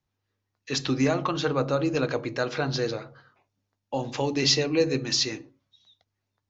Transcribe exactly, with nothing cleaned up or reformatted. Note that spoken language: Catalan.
Estudià al conservatori de la capital francesa, on fou deixeble de Messiaen.